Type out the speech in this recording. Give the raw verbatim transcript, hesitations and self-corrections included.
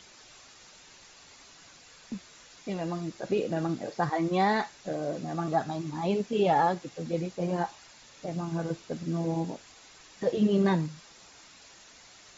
Ya memang, tapi memang usahanya eh, memang nggak main-main sih ya gitu. Jadi kayak emang harus penuh keinginan